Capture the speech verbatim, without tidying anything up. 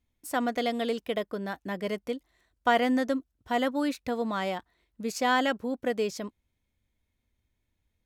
സമതലങ്ങളിൽ കിടക്കുന്ന നഗരത്തിൽ പരന്നതും ഫലഭൂയിഷ്ഠവുമായ വിശാലഭൂപ്രദേശം